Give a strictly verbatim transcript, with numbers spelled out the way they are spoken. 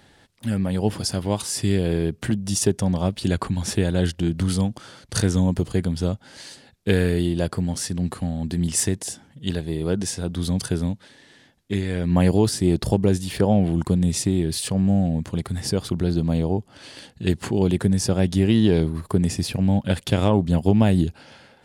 Euh, My Hero, il faut savoir, c'est euh, plus de dix-sept ans de rap. Il a commencé à l'âge de douze ans, treize ans à peu près comme ça. Euh, il a commencé donc en deux mille sept. Il avait ouais, c'est ça, douze ans, treize ans. Et euh, My Hero, c'est trois blazes différents. Vous le connaissez sûrement pour les connaisseurs sous le blaze de My Hero. Et pour les connaisseurs aguerris, euh, vous connaissez sûrement Erkara ou bien Romaille.